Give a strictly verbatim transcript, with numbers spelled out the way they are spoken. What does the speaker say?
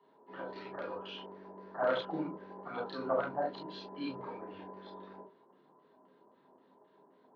classificadors, cadascun amb els seus avantatges i inconvenients.